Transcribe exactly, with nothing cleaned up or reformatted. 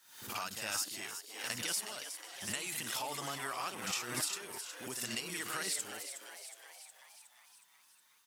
Podcast Q. And guess what? Now you can call them on your auto insurance too with the Name Your Price tool.